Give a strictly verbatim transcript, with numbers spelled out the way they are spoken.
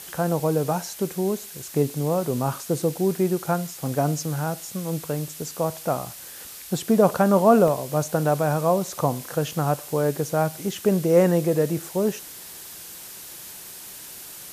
keine Rolle, was du tust. Es gilt nur, du machst es so gut wie du kannst, von ganzem Herzen und bringst es Gott dar. Es spielt auch keine Rolle, was dann dabei herauskommt. Krishna hat vorher gesagt, ich bin derjenige, der die Früchte